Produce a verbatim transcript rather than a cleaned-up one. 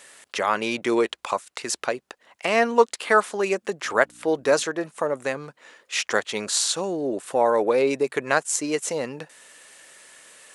Johnny Dooit puffed his pipe and looked carefully at the dreadful desert in front of them, stretching so far away they could not see its end.